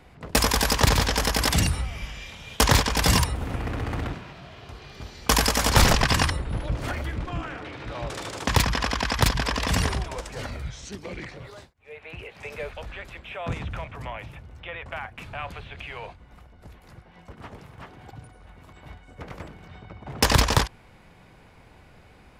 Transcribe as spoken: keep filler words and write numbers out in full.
U A V is bingo. Objective Charlie is compromised. Get it back. Alpha secure.